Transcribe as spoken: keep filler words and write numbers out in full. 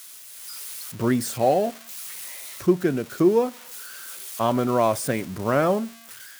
Breece Hall, Puka Nacua, Amon-Ra Saint Brown,